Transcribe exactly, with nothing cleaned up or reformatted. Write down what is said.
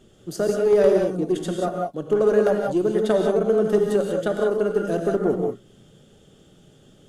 സംസാരിക്കുകയായിരുന്നു യതീഷ് ചന്ദ്ര. മറ്റുള്ളവരെല്ലാം ജീവൻ രക്ഷാ ഉപകരണങ്ങൾ ധരിച്ച് രക്ഷാപ്രവർത്തനത്തിൽ ഏർപ്പെടുമ്പോൾ